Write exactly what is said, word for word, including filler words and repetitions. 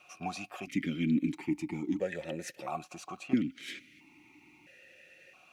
Musikkritikerinnen und Kritiker über Johannes Brahms diskutieren.